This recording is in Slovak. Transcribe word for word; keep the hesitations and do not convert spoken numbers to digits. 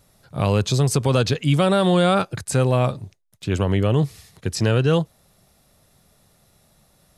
Ale čo som chcel povedať, že Ivana moja chcela, tiež mám Ivanu, keď si nevedel,